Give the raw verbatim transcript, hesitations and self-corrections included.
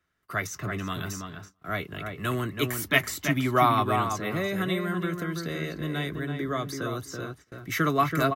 Christ coming, Christ among, coming us. among us. All right, like, All right. no one no expects, expects to be robbed. We don't say, hey, honey, remember Thursday at midnight, we're going to be robbed, so let's uh, be sure to lock up.